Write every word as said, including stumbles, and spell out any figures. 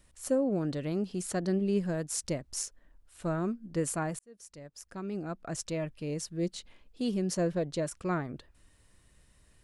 So wondering, he suddenly heard steps, firm, decisive steps coming up a staircase which he himself had just climbed.